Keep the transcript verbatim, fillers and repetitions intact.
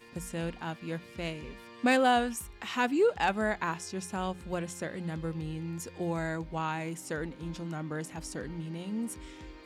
episode of Your Fave. My loves, have you ever asked yourself what a certain number means or why certain angel numbers have certain meanings?